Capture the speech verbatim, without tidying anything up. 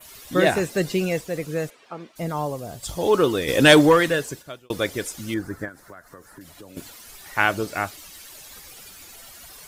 versus yeah. the genius that exists um, in all of us. Totally. And I worry that it's a cudgel that gets used against Black folks who don't have those aspects.